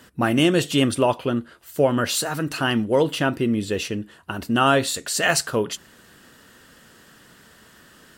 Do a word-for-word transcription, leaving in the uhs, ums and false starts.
My name is James Laughlin, former seven-time world champion musician and now success coach.